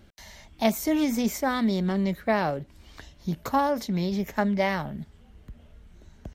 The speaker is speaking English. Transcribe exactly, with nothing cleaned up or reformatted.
As soon as he saw me among the crowd, he called to me to come down.